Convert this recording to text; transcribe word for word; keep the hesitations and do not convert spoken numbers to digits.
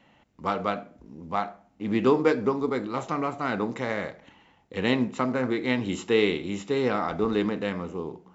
but but but if you don't back don't go back last time last time I don't care and then sometimes weekend he stay he stay ah I don't limit them also